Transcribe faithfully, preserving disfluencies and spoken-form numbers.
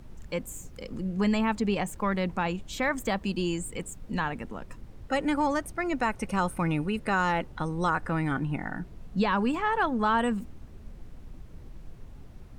It's when they have to be escorted by sheriff's deputies, it's not a good look. But Nicole, let's bring it back to California. We've got a lot going on here. Yeah, we had a lot of